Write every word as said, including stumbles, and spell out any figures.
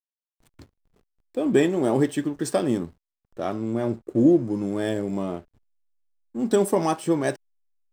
Também não é um retículo cristalino, tá? Não é um cubo, não é uma... Não tem um formato geométrico